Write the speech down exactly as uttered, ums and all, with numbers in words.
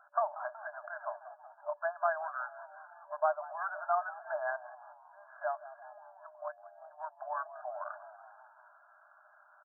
So I said to Bizzle, obey my orders, for by the word of an honest man, he shall do what ye were born for.